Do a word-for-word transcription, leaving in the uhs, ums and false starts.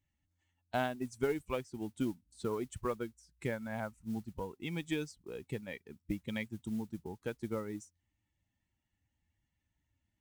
And it's very flexible too. So each product can have multiple images, uh, can uh, be connected to multiple categories.